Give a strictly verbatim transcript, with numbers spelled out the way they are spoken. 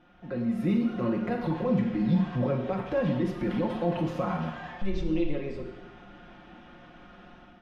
Organisé dans les quatre coins du pays pour un partage d'expériences entre femmes. Des journées de réseau.